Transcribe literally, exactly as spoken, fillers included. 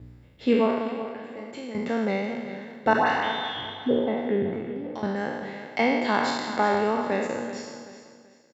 He was sentimental man, but he has been deeply honored and touched by your presence.